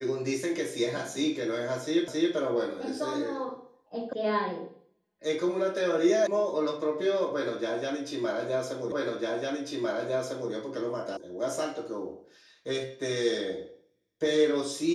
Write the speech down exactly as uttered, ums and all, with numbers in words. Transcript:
Según dicen que sí es así, que no es así, sí, pero bueno, Es ese como es que hay. es como una teoría, como- o los propios, bueno, ya Yanni Chimara ya se murió, bueno, ya Yanni Chimara ya se murió porque lo mataron, en un asalto que hubo. Este, pero sí